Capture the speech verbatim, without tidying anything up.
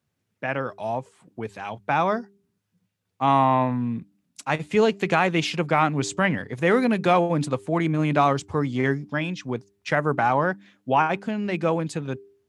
better off without Bauer. Um, I feel like the guy they should have gotten was Springer. If they were going to go into the forty million dollars per year range with Trevor Bauer, why couldn't they go into the